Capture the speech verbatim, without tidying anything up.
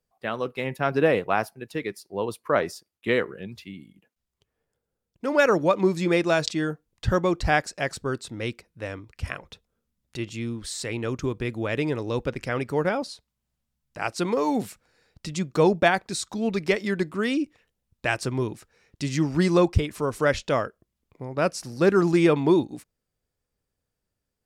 Download Game Time today. Last minute tickets, lowest price guaranteed. No matter what moves you made last year, TurboTax experts make them count. Did you say no to a big wedding and elope at the county courthouse? That's a move. Did you go back to school to get your degree? That's a move. Did you relocate for a fresh start? Well, that's literally a move.